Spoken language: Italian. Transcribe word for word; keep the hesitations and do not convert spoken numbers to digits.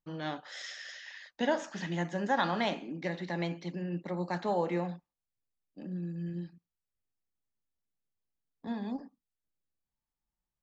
Però scusami, la zanzara non è gratuitamente mm, provocatorio. Mm, mm,